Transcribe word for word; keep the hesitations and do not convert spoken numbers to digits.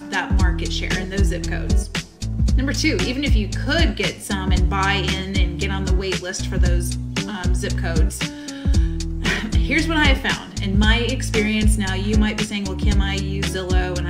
that market share in those zip codes. Number two, even if you could get some and buy in and get on the wait list for those um, zip codes, here's what I have found. In my experience, now you might be saying, well, Kim, I use Zillow and